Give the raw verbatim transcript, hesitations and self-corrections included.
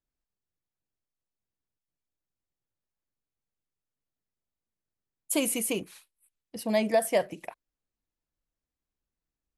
Sí, sí, sí, es una isla asiática.